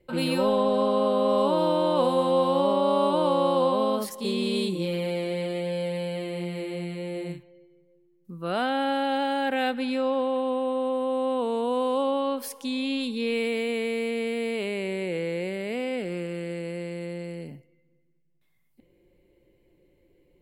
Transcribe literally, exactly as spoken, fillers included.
Воробьевские, Воробьевские.